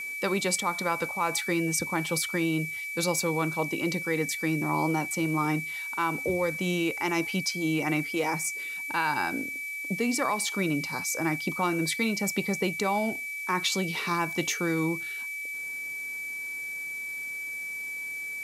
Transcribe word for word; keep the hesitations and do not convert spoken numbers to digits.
that we just talked about, the quad screen, the sequential screen. There's also one called the integrated screen. They're all in that same line. Um, or the N I P T, N I P S. Um, these are all screening tests. And I keep calling them screening tests because they don't actually have the true